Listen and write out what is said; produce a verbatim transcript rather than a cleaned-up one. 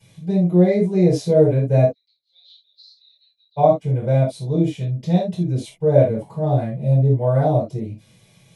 It's been gravely asserted that the doctrine of absolution tend to the spread of crime and immorality.